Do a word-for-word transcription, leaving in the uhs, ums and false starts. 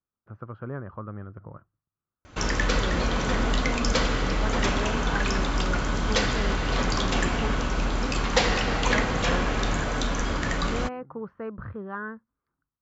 את הספר שלי, אני יכול לדמיין את זה קורה. קורסי בחירה